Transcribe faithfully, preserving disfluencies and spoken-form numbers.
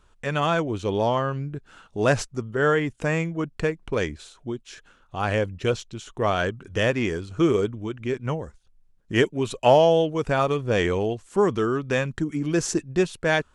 and I was alarmed lest the very thing would take place which I have just described, that is, Hood would get north. It was all without avail further than to elicit dispatch